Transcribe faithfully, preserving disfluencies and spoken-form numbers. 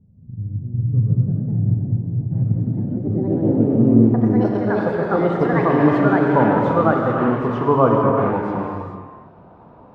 Potrzebowali tej pomocy, potrzebowali tej pomocy.